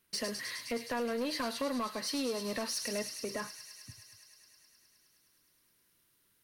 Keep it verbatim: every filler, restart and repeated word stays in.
et tal on isa surmaga siiani raske leppida.